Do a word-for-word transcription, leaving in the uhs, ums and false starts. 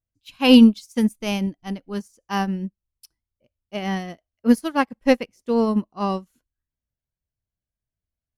changed since then, and it was um, uh, it was sort of like a perfect storm of